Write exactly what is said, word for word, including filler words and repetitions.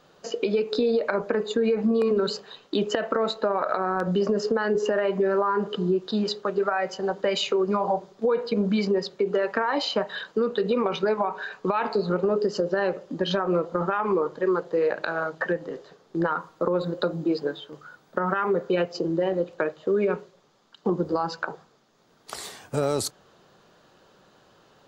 який працює в мінус, і це просто бізнесмен середньої ланки, який сподівається на те, що у нього потім бізнес піде краще, ну тоді, можливо, варто звернутися за державною програмою, отримати кредит на розвиток бізнесу. Програма п'ять сім дев'ять працює, будь ласка.